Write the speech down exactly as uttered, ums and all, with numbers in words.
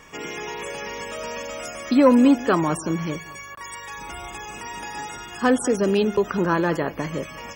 ये उम्मीद का मौसम है। हल से जमीन को खंगाला जाता है।